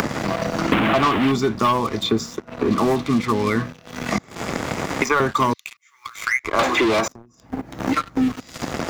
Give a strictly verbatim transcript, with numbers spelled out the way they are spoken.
I don't use it though, it's just an old controller. These are called Controller Freak F P Ss.